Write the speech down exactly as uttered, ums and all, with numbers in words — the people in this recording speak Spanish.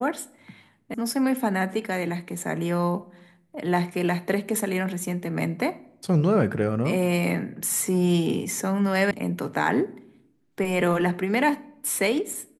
Wars. No soy muy fanática de las que salió, las que las tres que salieron recientemente. Son nueve, creo, ¿no? Eh, sí, son nueve en total, pero las primeras seis